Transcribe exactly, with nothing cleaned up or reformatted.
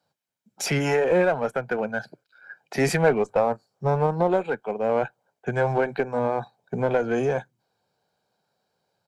Sí, eran bastante buenas. Sí, sí me gustaban. No, no, no las recordaba. Tenía un buen que no, que no las veía.